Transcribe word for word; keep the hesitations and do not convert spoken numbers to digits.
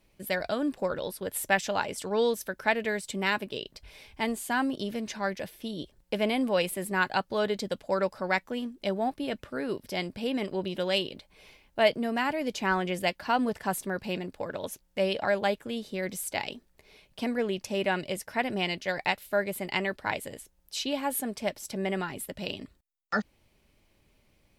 their own portals with specialized rules for creditors to navigate, and some even charge a fee. If an invoice is not uploaded to the portal correctly, it won't be approved and payment will be delayed. But no matter the challenges that come with customer payment portals, they are likely here to stay. Kimberly Tatum is credit manager at Ferguson Enterprises. She has some tips to minimize the pain.